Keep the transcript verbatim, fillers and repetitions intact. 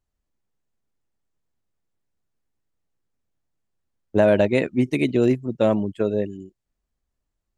La verdad que, viste que yo disfrutaba mucho del,